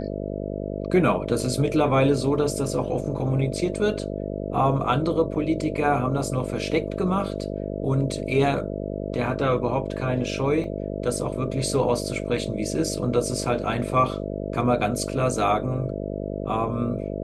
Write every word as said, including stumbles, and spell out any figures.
Genau, das ist mittlerweile so, dass das auch offen kommuniziert wird. Ähm, andere Politiker haben das noch versteckt gemacht und er, der hat da überhaupt keine Scheu, das auch wirklich so auszusprechen, wie es ist. Und das ist halt einfach, kann man ganz klar sagen, ähm,